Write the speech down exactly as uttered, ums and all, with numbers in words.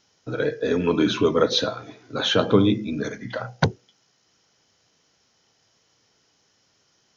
Suo padre è uno dei suoi bracciali, lasciatogli in eredità.